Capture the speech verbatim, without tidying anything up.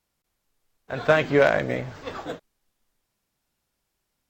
And thank you, Amy.